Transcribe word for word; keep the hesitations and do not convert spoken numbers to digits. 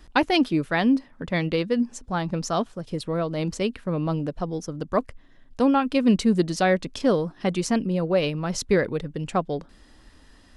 "I thank you, friend," returned David, supplying himself, like his royal namesake, from among the pebbles of the brook. "Though not given to the desire to kill, had you sent me away, my spirit would have been troubled."